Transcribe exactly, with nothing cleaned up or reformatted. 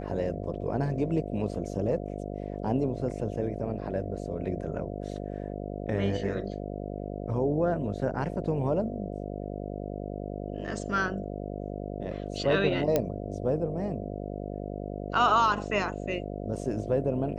حلقات برضو. انا هجيب لك مسلسلات، عندي مسلسل سالك ثمان حلقات بس اقول لك ده الاول. ماشي آه قولي. هو مسل... عارفه توم هولاند؟ اسمع عنه. آه، مش قوي سبايدر يعني. مان سبايدر مان اه اه عارفاه عارفاه. بس سبايدر مان